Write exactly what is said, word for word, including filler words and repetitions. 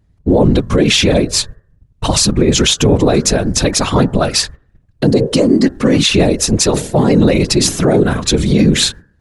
One depreciates, possibly is restored later and takes a high place, and again depreciates until finally it is thrown out of use.